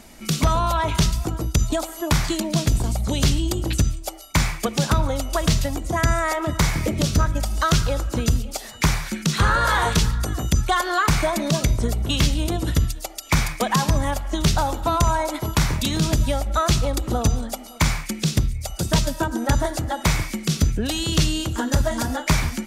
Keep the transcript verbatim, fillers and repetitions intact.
Boy, your silky ways are sweet, but we're only wasting time if your pockets are empty. I got lots of love to give, but I will have to avoid you if you're unemployed. Starting from nothing, nothing, leave for nothing, nothing.